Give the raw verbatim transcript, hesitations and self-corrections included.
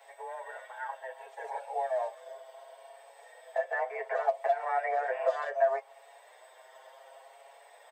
You go over the mountain, it's a different world. And then you drop down on the other side and everything.